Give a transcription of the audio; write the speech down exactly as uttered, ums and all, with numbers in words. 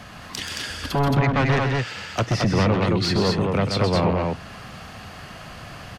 V tvojom prípade, a ty si dva roky usilovne pracoval